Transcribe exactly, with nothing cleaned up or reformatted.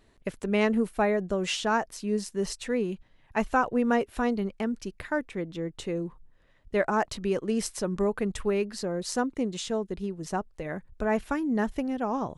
If the man who fired those shots used this tree, I thought we might find an empty cartridge or two. There ought to be at least some broken twigs or something to show that he was up there, but I find nothing at all.